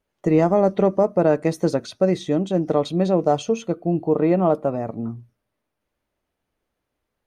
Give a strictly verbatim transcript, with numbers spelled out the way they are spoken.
Triava la tropa per a aquestes expedicions entre els més audaços que concorrien a la taverna.